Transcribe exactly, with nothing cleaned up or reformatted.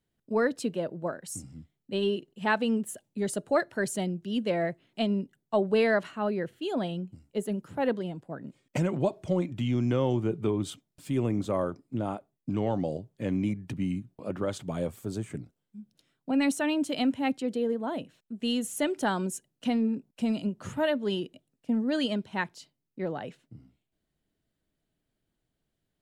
were to get worse. Mm-hmm. They having your support person be there and aware of how you're feeling is incredibly important. And at what point do you know that those feelings are not normal and need to be addressed by a physician? When they're starting to impact your daily life. These symptoms can can incredibly, can really impact your life.